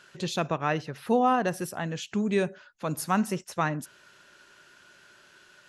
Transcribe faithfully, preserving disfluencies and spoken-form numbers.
kritischer Bereiche vor. Das ist eine Studie von zweitausendzweiundzwanzig.